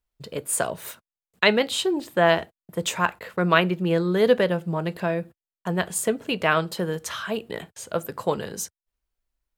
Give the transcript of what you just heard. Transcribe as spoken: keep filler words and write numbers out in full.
itself. I mentioned that the track reminded me a little bit of Monaco, and that's simply down to the tightness of the corners.